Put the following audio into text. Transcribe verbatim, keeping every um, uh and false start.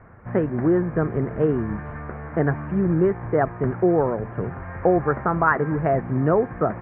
take wisdom and age and a few missteps in oral to over somebody who has no such